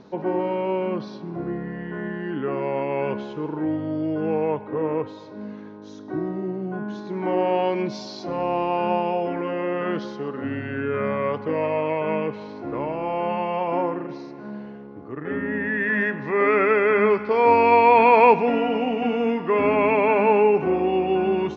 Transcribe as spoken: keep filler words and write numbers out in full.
Tavas mīļās rokas skūpst man saules rietās stars. Grib vēl tavu galvu